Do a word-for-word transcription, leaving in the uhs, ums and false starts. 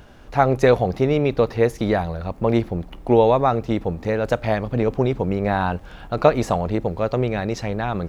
ทางเจลของที่นี่มีตัวเทสกี่อย่างเลยครับบางทีผมกลัวว่าบางทีผมเทสแล้วจะแพ้เพราะพอดีว่าพรุ่งนี้ผมมีงานแล้วก็อีกสองอาทิตย์ผมก็ต้องมีงานที่ไชน่าเหมือน